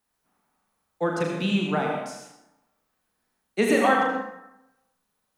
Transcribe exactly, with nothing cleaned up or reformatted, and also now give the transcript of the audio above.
or to be right? Is it our